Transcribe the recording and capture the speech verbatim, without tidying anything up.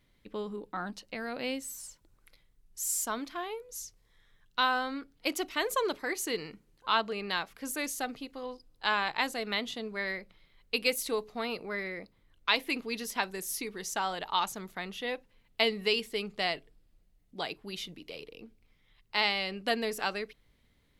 people who aren't aro ace? Sometimes. Um, it depends on the person, oddly enough, because there's some people, uh, as I mentioned, where it gets to a point where I think we just have this super solid, awesome friendship, and they think that, like, we should be dating. And then there's other people.